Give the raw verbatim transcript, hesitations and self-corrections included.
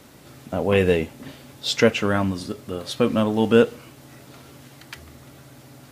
That way they stretch around the, the spoke nut a little bit.